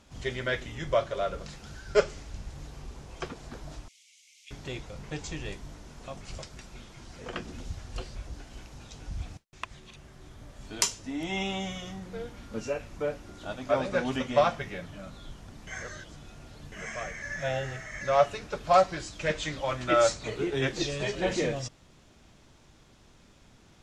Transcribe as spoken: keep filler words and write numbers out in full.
Can you make a U-buckle out of it? Deeper, bit too deep. Up, up. Fifteen. Was that? But I think, I think that was the again. pipe again. Yeah. The pipe. Uh, no, I think the pipe is catching on. Uh, it's, it's, it's, it's, it's, it's,